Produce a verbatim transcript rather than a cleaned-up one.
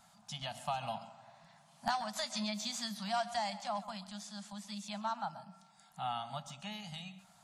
節日快樂。那我這幾年其實主要在教會就是服侍一些媽媽們。啊，我自己喺